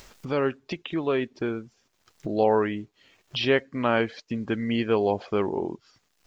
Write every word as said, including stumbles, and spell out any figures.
The articulated lorry jackknifed in the middle of the road.